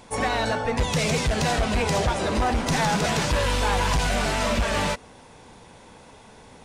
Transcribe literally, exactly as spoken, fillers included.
Style up, and if they hate, then let them hate. Watch the money pile up.